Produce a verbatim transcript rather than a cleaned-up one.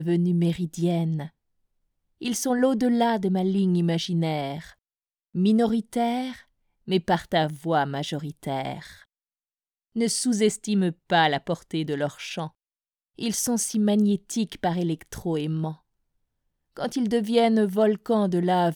venue méridienne. Ils sont l'au-delà de ma ligne imaginaire, minoritaires, mais par ta voix majoritaire. Ne sous-estime pas la portée de leurs chants. Ils sont si magnétiques par électro-aimants. Quand ils deviennent volcans de lave